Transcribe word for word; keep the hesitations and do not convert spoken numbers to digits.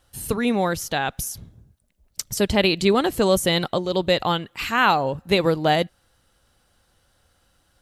three more steps. So Teddy, do you want to fill us in a little bit on how they were led?